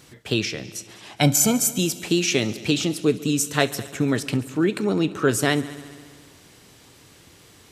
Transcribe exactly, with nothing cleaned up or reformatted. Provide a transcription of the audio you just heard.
patients. And since these patients, patients with these types of tumors can frequently present